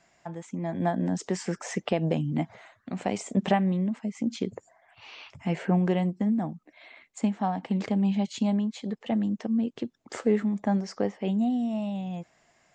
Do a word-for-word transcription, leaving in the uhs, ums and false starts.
assim, na, na, nas pessoas que você quer bem, né? Não faz, pra mim não faz sentido. Aí foi um grande não. Sem falar que ele também já tinha mentido pra mim, então meio que foi juntando as coisas, falei, né?